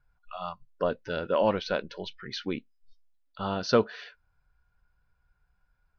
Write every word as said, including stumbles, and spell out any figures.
uh, but uh, the AutoSatin tool is pretty sweet. Uh, so